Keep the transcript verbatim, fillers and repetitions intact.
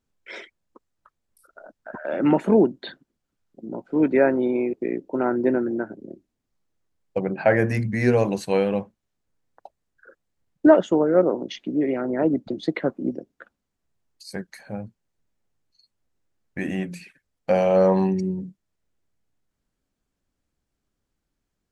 المفروض المفروض يعني يكون عندنا منها يعني. طب الحاجة دي كبيرة ولا صغيرة؟ لا صغيرة مش كبير، يعني عادي بتمسكها في ايدك. امسكها بإيدي. أم...